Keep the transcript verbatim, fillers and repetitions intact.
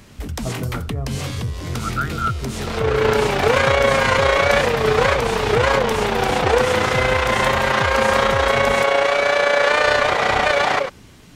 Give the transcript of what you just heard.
Alternativamente,